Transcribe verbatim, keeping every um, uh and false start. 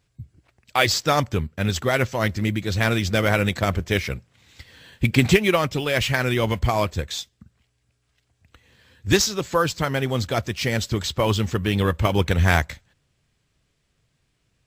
I stomped him, and it's gratifying to me because Hannity's never had any competition. He continued on to lash Hannity over politics. This is the first time anyone's got the chance to expose him for being a Republican hack.